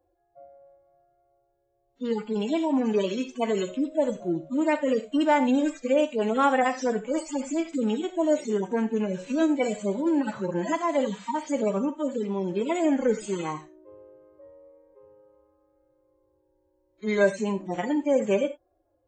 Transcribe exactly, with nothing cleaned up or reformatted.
La quiniela mundialista del equipo de cultura colectiva News cree que no habrá sorpresas este miércoles en la continuación de la segunda jornada de la fase de grupos del Mundial en Rusia. Los integrantes de